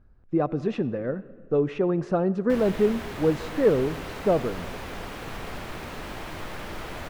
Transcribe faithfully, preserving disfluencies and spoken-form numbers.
The opposition there, though showing signs of relenting, was still stubborn.